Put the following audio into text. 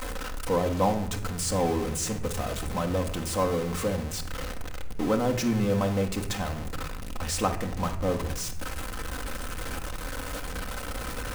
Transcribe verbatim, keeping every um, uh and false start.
for I longed to console and sympathize with my loved and sorrowing friends. But when I drew near my native town, I slackened my progress.